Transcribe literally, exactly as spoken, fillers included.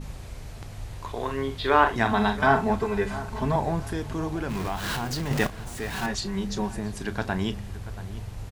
こんにちは、山中もとむです。この音声プログラムは初めて音声配信に挑戦する方に